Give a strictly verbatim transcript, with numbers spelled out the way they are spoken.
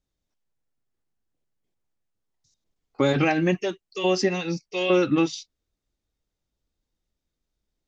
Pues realmente todos, eran- todos los